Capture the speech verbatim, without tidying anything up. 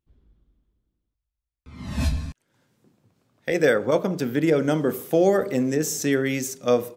Hey there, welcome to video number four in this series of